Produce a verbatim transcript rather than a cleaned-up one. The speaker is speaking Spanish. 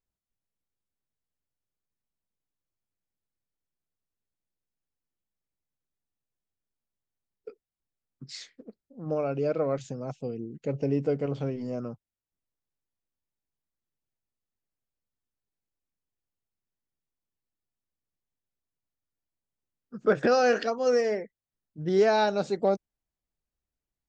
Molaría robarse mazo el cartelito de Carlos Arguiñano. Pero el cabo de día no sé cuánto.